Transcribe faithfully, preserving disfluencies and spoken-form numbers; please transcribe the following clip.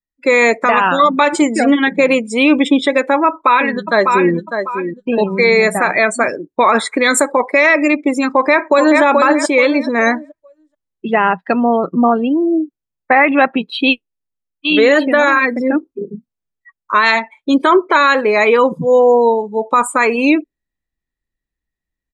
Porque tava tá. tão abatidinho naquele dia, o bichinho chega, tava pálido, tadinho. Pálido, tadinho. Sim, porque essa, essa, as crianças, qualquer gripezinha, qualquer coisa qualquer já coisa, bate eles, coisa, né? Já fica molinho, perde o apetite. Verdade. Né? Ah, então tá, Lê, aí eu vou, vou passar aí